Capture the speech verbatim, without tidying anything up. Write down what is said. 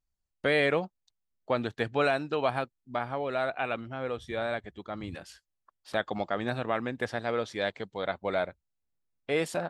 pero cuando estés volando vas a, vas a volar a la misma velocidad a la que tú caminas. O sea, como caminas normalmente, esa es la velocidad que podrás volar. Esa